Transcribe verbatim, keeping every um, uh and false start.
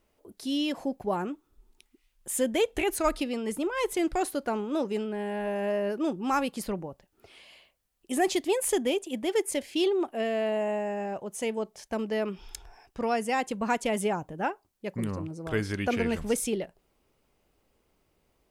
Кі Ху Кван сидить, тридцять років він не знімається, він просто там, ну, він е, ну, мав якісь роботи. І, значить, він сидить і дивиться фільм, е, оцей от, там, де про азіатів, багаті азіати, да? Як вони no, там називають? Там, де в них весілля.